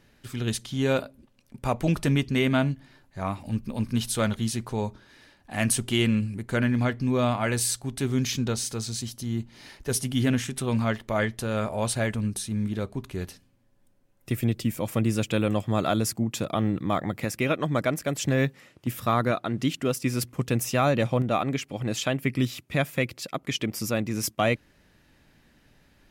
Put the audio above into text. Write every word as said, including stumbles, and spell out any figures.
zu viel riskiere, ein paar Punkte mitnehmen, ja, und, und nicht so ein Risiko einzugehen. Wir können ihm halt nur alles Gute wünschen, dass, dass er sich die, dass die Gehirnerschütterung halt bald äh, ausheilt und es ihm wieder gut geht. Definitiv auch von dieser Stelle nochmal alles Gute an Marc Marquez. Gerald, nochmal ganz, ganz schnell die Frage an dich. Du hast dieses Potenzial der Honda angesprochen. Es scheint wirklich perfekt abgestimmt zu sein, dieses Bike.